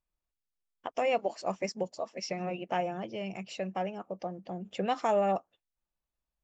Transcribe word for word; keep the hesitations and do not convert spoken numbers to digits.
Atau ya box office box office yang lagi tayang aja yang action paling aku tonton. Cuma kalau